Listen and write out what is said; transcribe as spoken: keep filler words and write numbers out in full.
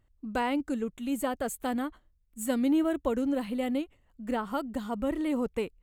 Bank लुटली जात असताना जमिनीवर पडून राहिल्याने ग्राहक घाबरले होते.